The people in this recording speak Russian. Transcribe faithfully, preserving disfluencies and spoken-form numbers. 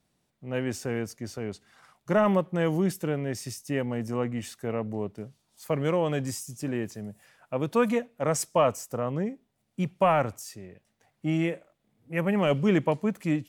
на весь Советский Союз. Грамотная, выстроенная система идеологической работы, сформированная десятилетиями. А в итоге распад страны и партии. И я понимаю, были попытки